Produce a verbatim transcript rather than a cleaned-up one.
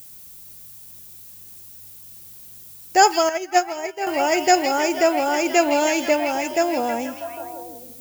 Давай, давай, давай, давай, давай, давай, давай, давай.